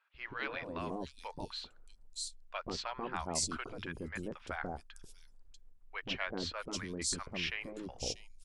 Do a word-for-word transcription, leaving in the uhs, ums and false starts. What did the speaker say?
He really loved books, but somehow he couldn't admit the fact, which had suddenly become shameful,